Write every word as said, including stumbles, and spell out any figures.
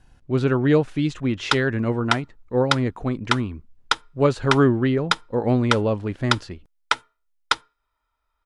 Was it a real feast we had shared an overnight, or only a quaint dream? Was Haru real, or only a lovely fancy?